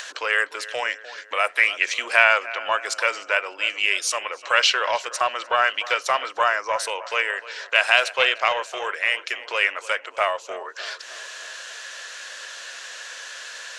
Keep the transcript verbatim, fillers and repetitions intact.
player at this point. But I think if you have DeMarcus Cousins, that alleviates some of the pressure off of Thomas Bryant, because Thomas Bryant is also a player that has played power forward and can play an effective power forward.